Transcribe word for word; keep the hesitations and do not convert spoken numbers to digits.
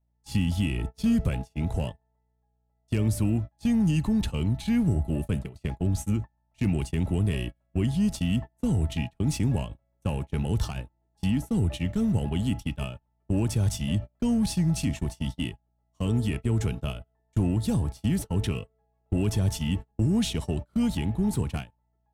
企业基本情况。江苏京泥工程织物股份有限公司是目前国内唯一集造纸成型网、造纸毛毯及造纸干网为一体的国家级高新技术企业，行业标准的主要起草者，国家级博士后科研工作站。